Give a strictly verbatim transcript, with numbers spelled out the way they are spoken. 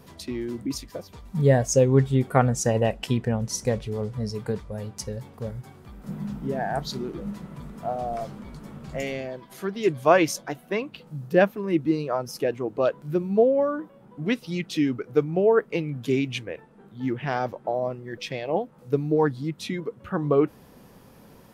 to be successful. Yeah, so would you kind of say that keeping on schedule is a good way to grow? Yeah, absolutely. Um, and for the advice, I think definitely being on schedule, but the more with YouTube, the more engagement you have on your channel, the more YouTube promotes